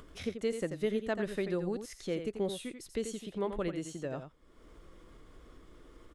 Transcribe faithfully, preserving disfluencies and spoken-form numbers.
crypter cette véritable feuille de route qui a été conçue spécifiquement pour les décideurs.